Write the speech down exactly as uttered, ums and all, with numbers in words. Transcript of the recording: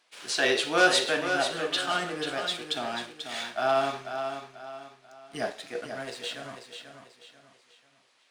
say it's worth spending that little tiny bit of extra time, um, um, yeah, to get them ready to show.